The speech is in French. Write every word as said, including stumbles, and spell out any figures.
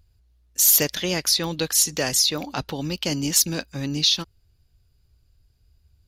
Cette réaction d'oxydation a pour mécanisme un échangeur.